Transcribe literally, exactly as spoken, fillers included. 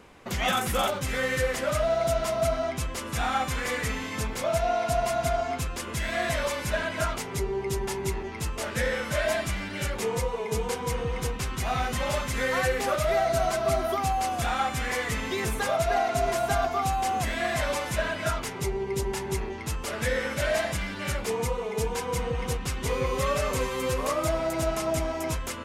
Tu es en zone.